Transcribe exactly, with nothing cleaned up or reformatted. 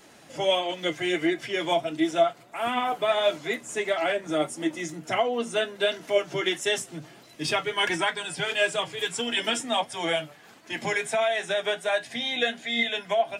vor ungefähr vier Wochen, dieser aberwitzige Einsatz mit diesen Tausenden von Polizisten. Ich habe immer gesagt, und es hören jetzt auch viele zu, die müssen auch zuhören, die Polizei wird seit vielen, vielen Wochen